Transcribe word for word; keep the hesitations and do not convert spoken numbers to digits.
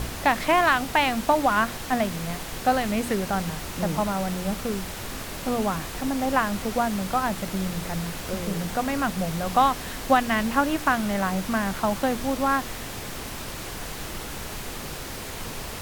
กะแค่ล้างแปรงปะวะอะไรอย่างเงี้ยก็เลยไม่ซื้อตอนนั้นแต่พอมาวันนี้ก็คือเออว่ะถ้ามันได้ล้างทุกวันมันก็อาจจะดีเหมือนกันนะคือมันก็ไม่หมักหมมแล้วก็วันนั้นเท่าที่ฟังในไลฟ์มาเขาเคยพูดว่า